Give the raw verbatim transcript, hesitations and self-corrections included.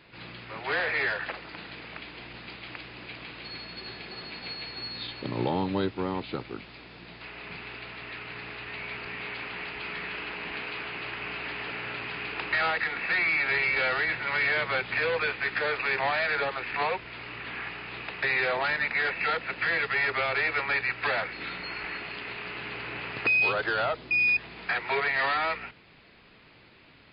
But we're here. It's been a long way for Al Shepard. I can see the uh, reason we have a tilt is because we landed on the slope. The uh, landing gear struts appear to be about evenly depressed. Roger out. And moving around.